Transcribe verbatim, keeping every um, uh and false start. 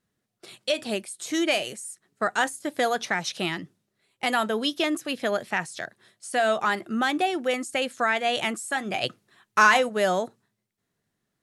It takes two days for us to fill a trash can. And on the weekends, we fill it faster. So on Monday, Wednesday, Friday, and Sunday, I will